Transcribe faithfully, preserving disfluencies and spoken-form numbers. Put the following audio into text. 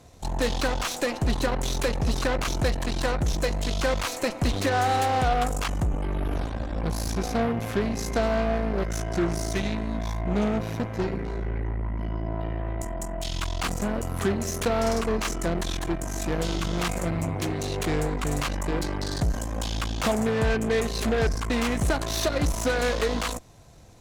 Stech ab, stech dich ab, stech dich ab, stech dich ab, stech dich ab, stech dich ab. Es ist ein Freestyle exklusiv nur für dich. Der Freestyle ist ganz speziell nur an dich gerichtet. Komm mir nicht mit dieser Scheiße, ich